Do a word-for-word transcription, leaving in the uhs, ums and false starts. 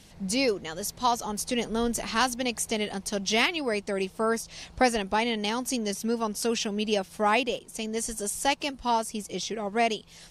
due. Now, this pause on student loans has been extended until January thirty-first. President Biden announcing this move on social media Friday, saying this is the second pause he's issued already.